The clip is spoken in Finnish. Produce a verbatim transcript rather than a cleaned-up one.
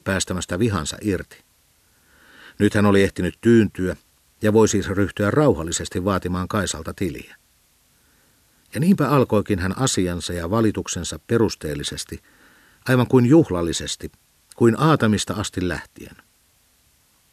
päästämästä vihansa irti. Nyt hän oli ehtinyt tyyntyä ja voi siis ryhtyä rauhallisesti vaatimaan Kaisalta tiliä. Ja niinpä alkoikin hän asiansa ja valituksensa perusteellisesti, aivan kuin juhlallisesti, kuin aatamista asti lähtien.